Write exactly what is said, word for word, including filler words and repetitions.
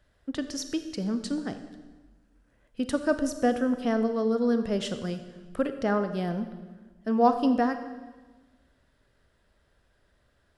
I wanted to speak to him tonight. He took up his bedroom candle a little impatiently, put it down again, and walking back